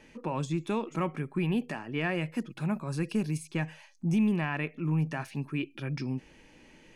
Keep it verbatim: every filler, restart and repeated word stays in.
A proposito, proprio qui in Italia è accaduta una cosa che rischia di minare l'unità fin qui raggiunta.